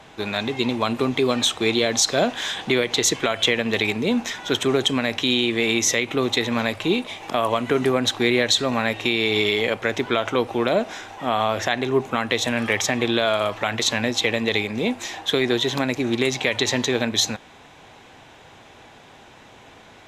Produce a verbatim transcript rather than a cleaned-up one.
ఉందండి. దీన్ని one twenty one square యార్డ్స్గా divide చేసి ప్లాట్ చేయడం జరిగింది. సో చూడొచ్చు మనకి ఈ సైట్లో వచ్చేసి మనకి వన్ ట్వంటీ వన్ స్క్వేర్ యార్డ్స్లో మనకి ప్రతి ప్లాట్లో కూడా Sandalwood plantation and red sandal plantation అనేది చేయడం జరిగింది. సో ఇది వచ్చేసి మనకి విలేజ్కి అడ్జసెంట్గా కనిపిస్తుంది.